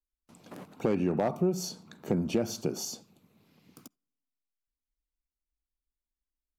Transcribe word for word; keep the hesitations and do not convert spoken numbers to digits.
Cladiobathris congestus.